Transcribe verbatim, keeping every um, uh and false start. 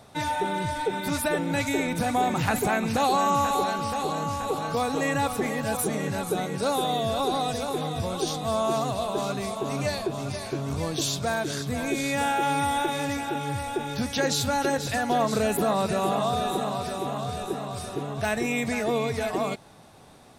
تو زندگی تمام حسن دار، کلی رفیق سینه زنداری، خوشحالی دیگه خوشبختی یعنی تو کشورت امام رضا دار، غریبی و یه